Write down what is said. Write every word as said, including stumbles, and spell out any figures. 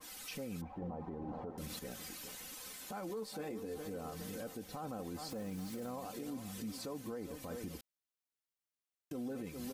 changed in my daily circumstances. I will say that um, at the time I was saying, you know, it would be so great if I could make a living